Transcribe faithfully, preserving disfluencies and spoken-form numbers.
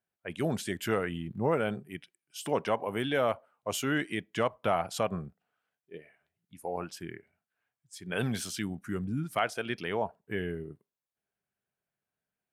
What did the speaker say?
regionsdirektør i Nordjylland, et stort job, og vælger at søge et job, der sådan øh, i forhold til, til den administrative pyramide faktisk er lidt lavere. Øh,